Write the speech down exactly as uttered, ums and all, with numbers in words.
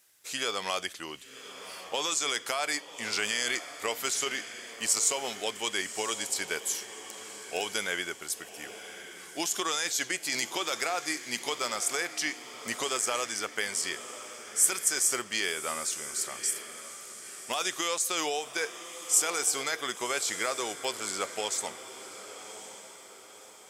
Hiljada mladih ljudi. Odlaze lekari, inženjeri, profesori i sa sobom odvode i porodice i decu. Ovde ne vide perspektivu. Uskoro neće biti ni ko da gradi, ni ko da nas leči, ni ko da zaradi za penzije. Srce Srbije je danas u inostranstvu. Mladi koji ostaju ovde sele se u nekoliko većih gradova u potrazi za poslom.